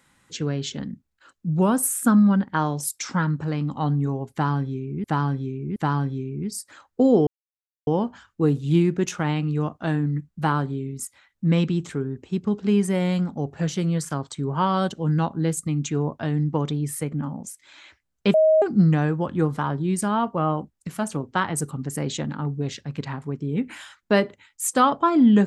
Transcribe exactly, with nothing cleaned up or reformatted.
situation. Was someone else trampling on your value, value, values, or, or were you betraying your own values, maybe through people pleasing or pushing yourself too hard or not listening to your own body's signals? If you don't know what your values are, well, first of all, that is a conversation I wish I could have with you, but start by looking